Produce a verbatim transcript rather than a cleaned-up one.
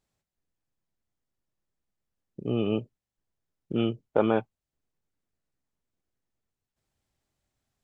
امم. امم. تمام.